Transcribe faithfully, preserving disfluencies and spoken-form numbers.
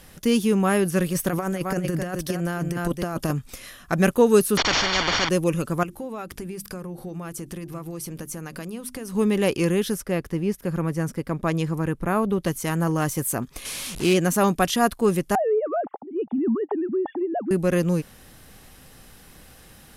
Стратэгію маюць зарэгістраваныя кандыдаткі на дэпутата. Абмяркоўваюцца старшыня БХД Вольга Кавалькова, актывістка руху «Маці тры два восемь» Тацяна Канеўская з Гомеля і рэчыцкая актывістка грамадзянскай кампаніі «Гавары праўду» Тацяна Ласіца. І на самым пачатку вітаю выбары. Ну